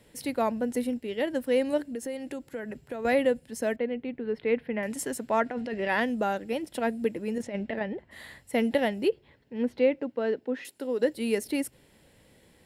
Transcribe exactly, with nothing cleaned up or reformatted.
compensation period. The framework designed to pro provide a certainty to the state finances as a part of the grand bargain struck between the center and center and the state to push through the G S T is